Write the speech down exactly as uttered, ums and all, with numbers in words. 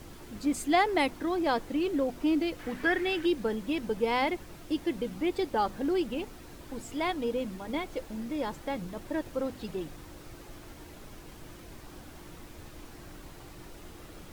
जिसलै मैट्रो यात्री लोकें दे उतरने गी बलगे बगैर इक डिब्बे च दाखल होई गे उसलै मेरे मनै च उं'दे आस्तै नफरत भरोची गेई।